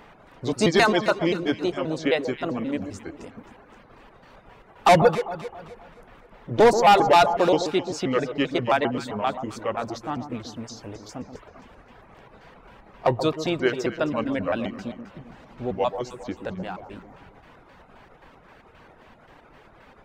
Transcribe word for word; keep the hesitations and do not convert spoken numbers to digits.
जो चीजें हमें तकलीफ देती हैं हम उसके चेतन मन में भेज देते हैं। अब दो साल बाद पड़ोस के किसी लड़के के बारे में सुना कि उसका राजस्थान पुलिस में सिलेक्शन हुआ। अब जो चीज चेतन मन में डाली थी वो वापस चेतन में आ गई।